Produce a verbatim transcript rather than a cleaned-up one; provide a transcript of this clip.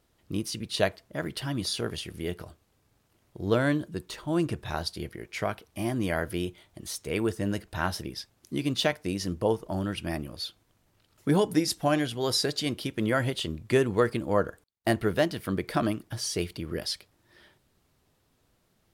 needs to be checked every time you service your vehicle. Learn the towing capacity of your truck and the R V and stay within the capacities. You can check these in both owners' manuals. We hope these pointers will assist you in keeping your hitch in good working order and prevent it from becoming a safety risk.